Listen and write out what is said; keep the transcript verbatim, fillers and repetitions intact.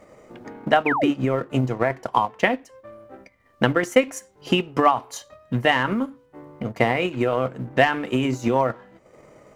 That will be your indirect object. Number six, he brought them. Okay, your them is your